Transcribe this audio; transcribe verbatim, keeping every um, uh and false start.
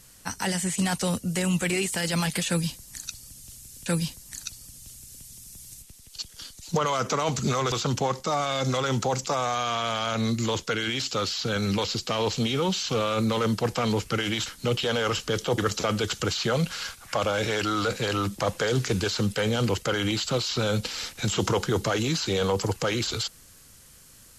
al asesinato de un periodista, de Jamal Khashoggi. Khashoggi. Bueno, a Trump no les importa, no le importan los periodistas en los Estados Unidos, uh, no le importan los periodistas, no tiene respeto, libertad de expresión para el, el papel que desempeñan los periodistas en, en su propio país y en otros países.